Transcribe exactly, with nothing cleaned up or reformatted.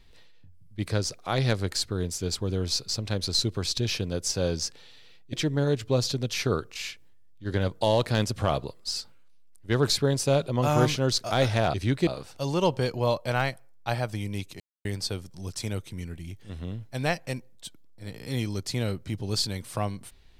because I have experienced this where there's sometimes a superstition that says, "It's your marriage blessed in the church, you're going to have all kinds of problems." Have you ever experienced that among um, parishioners? Uh, I have. If you could, a, a little bit. Well, and I, I have the unique experience of the Latino community, mm-hmm. and that and, and any Latino people listening from